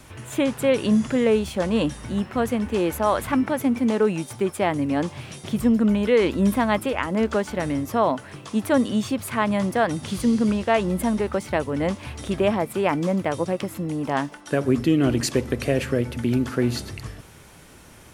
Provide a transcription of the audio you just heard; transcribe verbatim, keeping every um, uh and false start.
실질 인플레이션이 이 퍼센트에서 삼 퍼센트 내로 유지되지 않으면 기준금리를 인상하지 않을 것이라면서 이천이십사 년 전 기준금리가 인상될 것이라고는 기대하지 않는다고 밝혔습니다. That we do not expect the cash rate to be increased